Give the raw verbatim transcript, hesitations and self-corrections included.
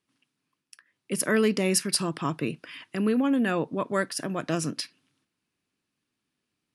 It's early days for tall poppy, and we want to know what works and what doesn't.